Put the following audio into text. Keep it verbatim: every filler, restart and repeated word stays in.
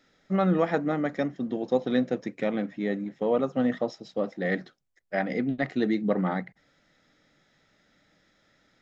لازمًا الواحد مهما كان في الضغوطات اللي أنت بتتكلم فيها دي، فهو لازمًا يخصص وقت لعيلته، يعني ابنك اللي بيكبر معاك.